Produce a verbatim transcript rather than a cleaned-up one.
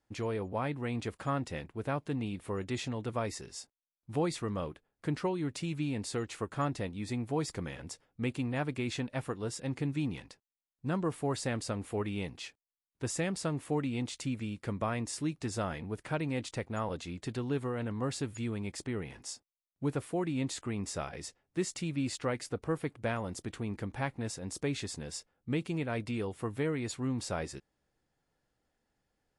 enjoy a wide range of content without the need for additional devices. Voice Remote. Control your T V and search for content using voice commands, making navigation effortless and convenient. Number four. Samsung forty inch. The Samsung forty inch T V combines sleek design with cutting-edge technology to deliver an immersive viewing experience. With a forty inch screen size, this T V strikes the perfect balance between compactness and spaciousness, making it ideal for various room sizes.